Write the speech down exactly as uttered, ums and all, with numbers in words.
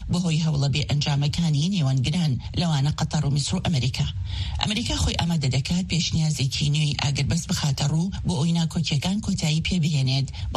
بەهۆی هەوڵە بێ ئەنجامەکانی نێوانگران لەوانە قەتەر و میسر و ئەمریکا. ئەمریکا خۆی ئامادە دەکات پێشنیازێکی نوێی ئاگربەست بخاتە ڕوو بۆ ئەوی ناکۆکیەکان کۆتایی پێبهێنێت